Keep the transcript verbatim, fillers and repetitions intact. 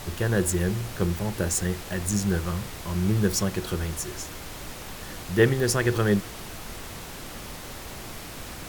et canadienne comme fantassin à dix-neuf ans en mille neuf cent quatre-vingt-dix. Dès mille neuf cent quatre-vingt-dix,